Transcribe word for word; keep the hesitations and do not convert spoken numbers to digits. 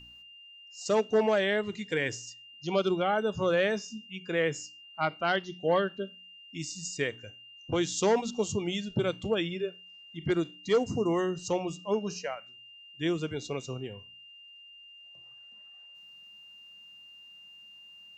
São como a erva que cresce. De madrugada floresce e cresce, à tarde corta e se seca. Pois somos consumidos pela tua ira e pelo teu furor somos angustiados. Deus abençoe nossa reunião.